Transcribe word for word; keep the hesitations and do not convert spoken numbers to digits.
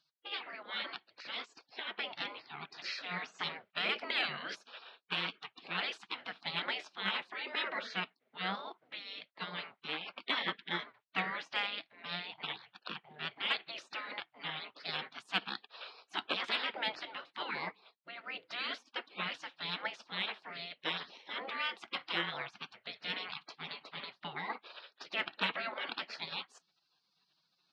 Hey everyone, just hopping in here to share some big news that the price of the Families Fly Free membership will be going back up on Thursday, May ninth at midnight Eastern, nine p.m. Pacific. So as I had mentioned before, we reduced the price of Families Fly Free by hundreds of dollars at the beginning of twenty twenty-four to give everyone a chance